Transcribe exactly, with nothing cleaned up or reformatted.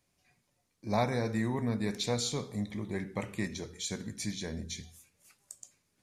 L'area diurna di accesso include il parcheggio, i servizi igienici.